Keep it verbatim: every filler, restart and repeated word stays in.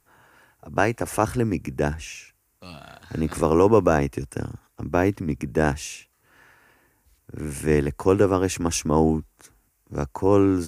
הבית הפך למקדש. אני כבר לא בבית יותר. הבית מקדש. ולכל דבר יש משמעות. והכל